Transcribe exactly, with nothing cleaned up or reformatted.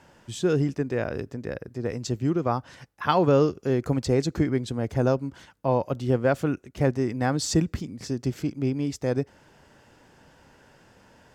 Hele den der, den der, det der interview, der var, har jo været øh, kommentatorkøbing, som jeg kalder dem, og, og de har i hvert fald kaldt det nærmest selvpinelse, det mest af det.